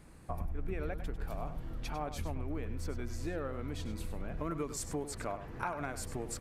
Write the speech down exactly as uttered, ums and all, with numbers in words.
It'll be an electric car, charged from the wind, so there's zero emissions from it. I want to build a sports car, out and out sports car.